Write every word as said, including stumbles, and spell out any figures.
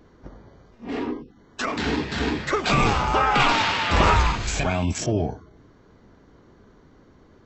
Round four.